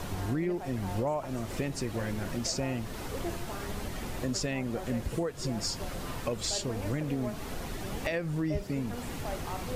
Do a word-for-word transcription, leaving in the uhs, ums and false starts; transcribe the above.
real and raw and authentic right now, and saying and saying the importance of surrendering everything